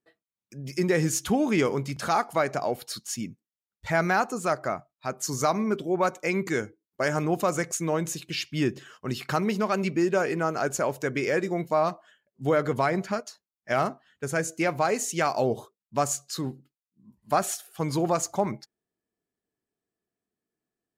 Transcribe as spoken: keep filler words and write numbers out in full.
in der Historie und die Tragweite aufzuziehen. Per Mertesacker hat zusammen mit Robert Enke bei Hannover sechsundneunzig gespielt. Und ich kann mich noch an die Bilder erinnern, als er auf der Beerdigung war, wo er geweint hat. Ja, das heißt, der weiß ja auch, was zu, was von sowas kommt.